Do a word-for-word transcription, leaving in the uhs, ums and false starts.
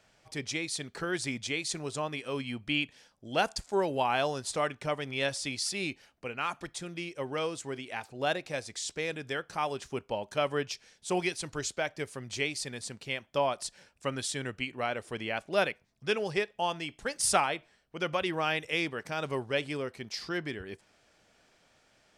To Jason Kersey. Jason was on the O U beat, left for a while and started covering the S E C, but an opportunity arose where The Athletic has expanded their college football coverage. So we'll get some perspective from Jason and some camp thoughts from the Sooner beat writer for The Athletic. Then we'll hit on the print side with our buddy Ryan Aber, kind of a regular contributor. If